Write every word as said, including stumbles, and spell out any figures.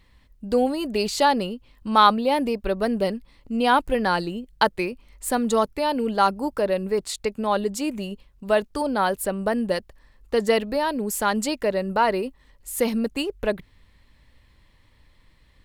ਦੋਵੇਂ ਦੇਸ਼ਾਂ ਨੇ ਮਾਮਲਿਆਂ ਦੇ ਪ੍ਰਬੰਧਨ, ਨਿਆਂ ਪ੍ਰਣਾਲੀ ਅਤੇ ਸਮਝੌਤਿਆਂ ਨੂੰ ਲਾਗੂ ਕਰਨ ਵਿੱਚ ਟੈਕਨੋਲੋਜੀ ਦੀ ਵਰਤੋਂ ਨਾਲ ਸਬੰਧਤ ਤਜਰਬਿਆਂ ਨੂੰ ਸਾਂਝੇ ਕਰਨ ਬਾਰੇ ਸਹਿਮਤੀ ਪ੍ਰਗਟ